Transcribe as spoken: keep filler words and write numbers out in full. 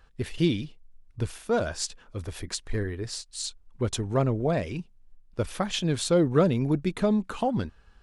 If he, the first of the fixed periodists, were to run away, the fashion of so running would become common.